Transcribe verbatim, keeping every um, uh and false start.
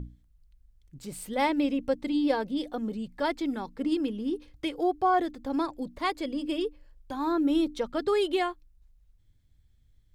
जिसलै मेरी भतरीआ गी अमरीका च नौकरी मिली ते ओह् भारत थमां उत्थै चली गेई तां में चकत होई गेआ।